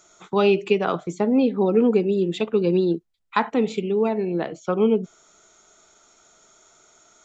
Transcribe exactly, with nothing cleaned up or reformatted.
وايت كده او في سمني، هو لونه جميل وشكله جميل، حتى مش اللي هو الصالون